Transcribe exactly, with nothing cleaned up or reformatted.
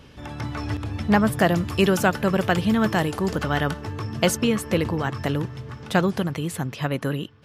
నమస్కారం. ఈరోజు అక్టోబర్ పదిహేనవ తారీఖు బుధవారం. ఎస్బీఎస్ తెలుగు వార్తలు చదువుతున్నది సంధ్యావేదూరి.